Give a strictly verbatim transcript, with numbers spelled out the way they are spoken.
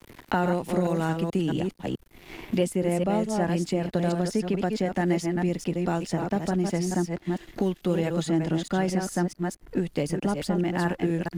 Aro frolaaki tiia. Desiree Baltzarin certodalva sikipacetanes Birgit Baltzar Tapanisessa, Kulttuuriekocentros Kaisassa, Yhteiset lapsemme ry,